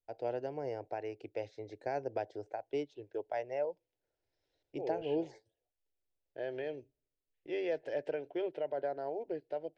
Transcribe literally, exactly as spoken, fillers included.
quatro horas da manhã. Parei aqui pertinho de casa, bati os tapetes, limpei o painel e tá Poxa, novo. é mesmo? E aí, é, é tranquilo trabalhar na Uber? Tava